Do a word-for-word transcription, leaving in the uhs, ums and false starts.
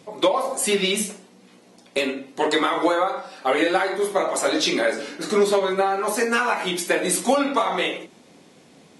dos C Ds en, porque me da hueva abrir el iTunes para pasarle chingadas. Es que no sabes nada, no sé nada, hipster, discúlpame.